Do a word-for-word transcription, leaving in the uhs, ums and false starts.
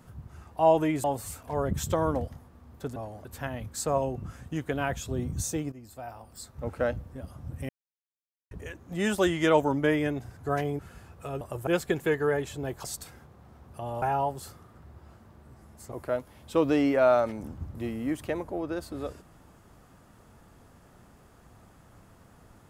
all these valves are external to the, oh. the tank, so you can actually see these valves. Okay. Yeah. And it, usually you get over a million grain. Uh, of this configuration, they cost uh, valves. So. Okay. So the um, do you use chemical with this? Is it?